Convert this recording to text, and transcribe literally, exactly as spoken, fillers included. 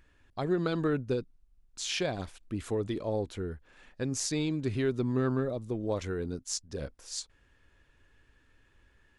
I remembered that shaft before the altar, and seemed to hear the murmur of the water in its depths.